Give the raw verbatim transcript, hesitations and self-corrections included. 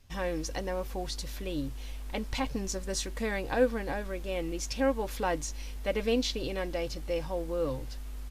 homes, and they were forced to flee. And patterns of this recurring over and over again, these terrible floods that eventually inundated their whole world.